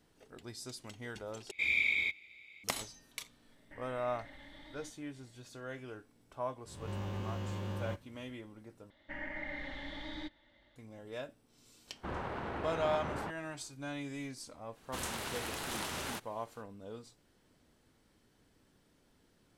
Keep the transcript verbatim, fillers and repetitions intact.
Or at least this one here does. But uh, this uses just a regular toggle switch pretty much. In fact, you may be able to get the thing there yet. But um, if you're interested in any of these, I'll probably take a pretty cheap offer on those.